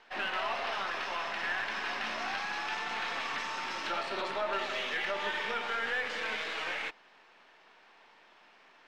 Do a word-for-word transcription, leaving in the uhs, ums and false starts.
Adjust to those levers. Here comes the flip variation.